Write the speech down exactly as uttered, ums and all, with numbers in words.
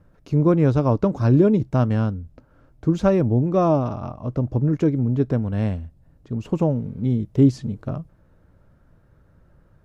김건희 여사가 어떤 관련이 있다면 둘 사이에 뭔가 어떤 법률적인 문제 때문에 지금 소송이 돼 있으니까